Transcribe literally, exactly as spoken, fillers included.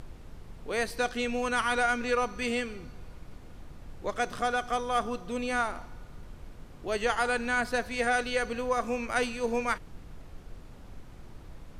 ويستقيمون على أمر ربهم. وقد خلق الله الدنيا وجعل الناس فيها ليبلوهم أيهم